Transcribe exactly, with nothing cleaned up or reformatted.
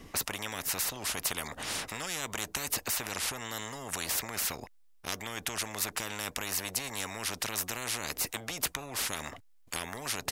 восприниматься слушателем, но и обретать совершенно новый смысл. Одно и то же музыкальное произведение может раздражать, бить по ушам, а может